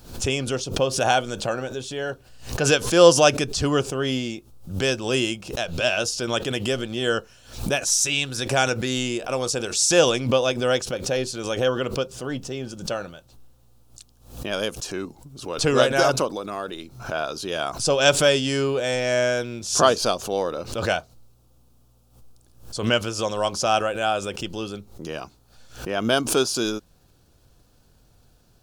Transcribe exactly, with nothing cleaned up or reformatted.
teams are supposed to have in the tournament this year? Because it feels like a two or three bid league at best, and like in a given year, that seems to kind of be, I don't want to say they're ceiling, but like their expectation is like, hey, we're going to put three teams in the tournament. Yeah, they have two. Is what, two right now? That's what Lenardi has, yeah. So F A U and... Probably South Florida. Okay. So Memphis is on the wrong side right now as they keep losing? Yeah. Yeah, Memphis is